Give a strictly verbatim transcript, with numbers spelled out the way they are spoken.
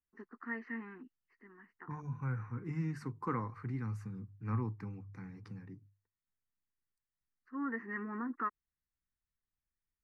ずっと会社員してました。ああ、はいはい。ええ、そっからフリーランスになろうって思ったんや、いきなり。そうですね。もうなんか、